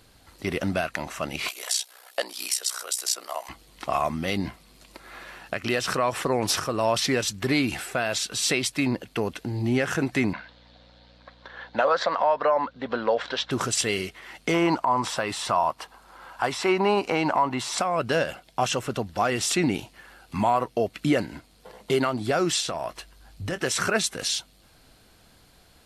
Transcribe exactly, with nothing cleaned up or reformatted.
deur die inwerking van die Gees, in Jesus Christus se naam. Amen. Ek lees graag vir ons Galasiërs drie, vers sestien tot negentien. Nou is aan Abraham die beloftes toegesê, en aan sy saad. Hy sê nie, en aan die saade, asof het op baie sien nie, maar op een, en aan jou saad, dit is Christus.